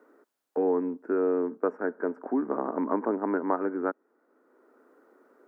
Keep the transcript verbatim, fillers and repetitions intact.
Und äh, was halt ganz cool war, am Anfang haben mir immer alle gesagt,